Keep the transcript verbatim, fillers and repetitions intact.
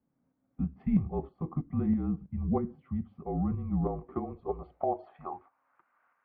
A team of soccer players in white strips are running around cones on a sports field.